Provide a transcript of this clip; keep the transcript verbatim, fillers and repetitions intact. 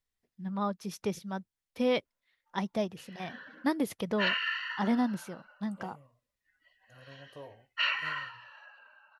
生落ちしてしまって会いたいですね。なんですけど、あれなんですよ。なんか、うん。なるほど。うん。